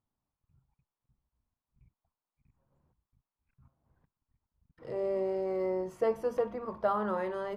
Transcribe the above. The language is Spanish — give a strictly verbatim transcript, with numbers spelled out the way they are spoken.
Eh, sexto, séptimo, octavo, noveno,